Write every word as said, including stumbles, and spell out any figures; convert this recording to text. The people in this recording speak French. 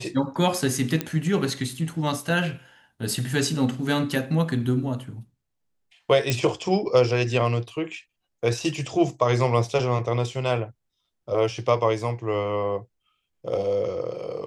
Et encore, ça c'est peut-être plus dur parce que si tu trouves un stage, euh, c'est plus facile d'en trouver un de quatre mois que de deux mois, tu vois. Ouais, et surtout, euh, j'allais dire un autre truc. Euh, si tu trouves, par exemple, un stage à l'international, euh, je sais pas, par exemple, euh, euh,